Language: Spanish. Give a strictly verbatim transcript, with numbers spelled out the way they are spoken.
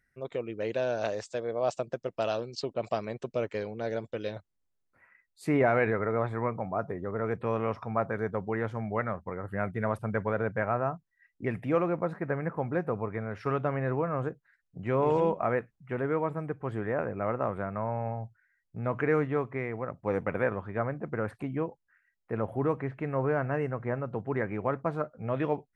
que Oliveira esté bastante preparado en su campamento para que dé una gran pelea. Sí, a ver, yo creo que va a ser buen combate. Yo creo que todos los combates de Topuria son buenos, porque al final tiene bastante poder de pegada. Y el tío lo que pasa es que también es completo, porque en el suelo también es bueno, no sé. Ujú. Yo, a ver, yo le veo bastantes posibilidades, la verdad. O sea, no, no creo yo que, bueno, puede perder, lógicamente, pero es que yo te lo juro que es que no veo a nadie noqueando a Topuria, que igual pasa, no digo